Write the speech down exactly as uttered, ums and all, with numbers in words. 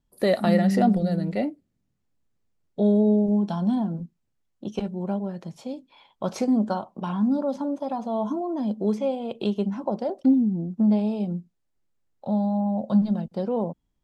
그때 아이랑 시간 보내는 음, 게? 오, 나는 이게 뭐라고 해야 되지? 어, 지금 그러니까 만으로 삼 세라서 한국 나이 오 세이긴 하거든? 음, 근데, 어, 언니 말대로